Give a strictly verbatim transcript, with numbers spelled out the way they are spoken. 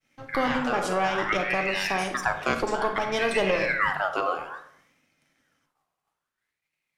Colin McRae y a Carlos Sainz como compañeros de Loeb.